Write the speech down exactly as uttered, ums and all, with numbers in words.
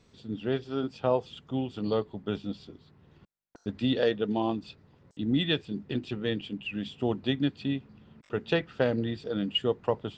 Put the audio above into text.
residents, health, schools, and local businesses. The D A demands immediate intervention to restore dignity, protect families, and ensure proper